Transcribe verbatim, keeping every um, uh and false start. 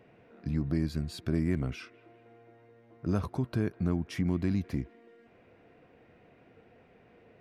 ljubezen sprejemaš. Lahko te naučimo deliti.